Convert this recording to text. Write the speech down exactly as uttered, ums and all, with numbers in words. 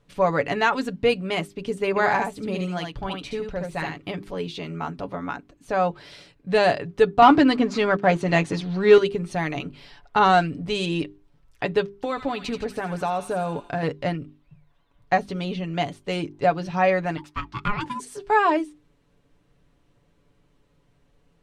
forward. And that was a big miss because they were estimating like zero point two percent inflation month over month. So the the bump in the consumer price index is really concerning. Um, the the four point two percent was also a, an estimation miss. They that was higher than expected. Everything's a surprise.